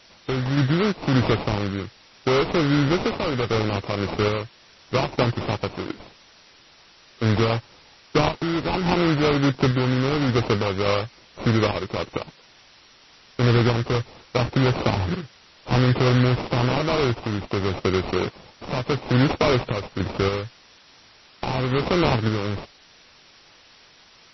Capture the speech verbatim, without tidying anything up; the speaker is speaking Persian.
به ویدیو کوری کشانیدیم به تا ویدیو کشانیده قیمت ها میشه رفتم تو صفحه تویست. اینجا دقیقا همین جایی بود که دومینو ریزش بازار شروع به حرکت کرد. اینو بگم که وقتی یه سهمی همینطور مستمر برای فروش گذاشته بشه، صفحه فروش برش تصویر شه، ارزش نقدی اون